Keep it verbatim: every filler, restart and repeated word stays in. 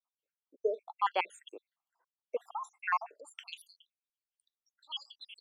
with Audacity. The first power is